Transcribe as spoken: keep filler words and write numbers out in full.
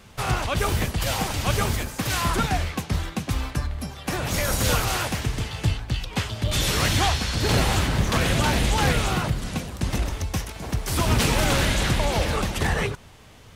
Hadouken! Hadouken! Air flight! Here I come! Dragon Blade! Oh, you're kidding!